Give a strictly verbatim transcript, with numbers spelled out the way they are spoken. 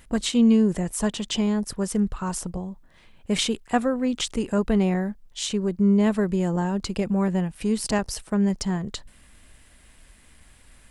But she knew that such a chance was impossible. If she ever reached the open air, she would never be allowed to get more than a few steps from the tent.